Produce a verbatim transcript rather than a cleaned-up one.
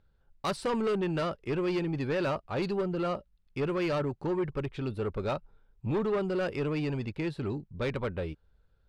అస్సాంలో నిన్న ఇరవై ఎనిమిది వేల ఐదు వందల ఇరవై ఆరు కోవిడ్ పరీక్షలు జరపగా మూడు వందల ఇరవై ఎనిమిది కేసులు బయటపడ్డాయి.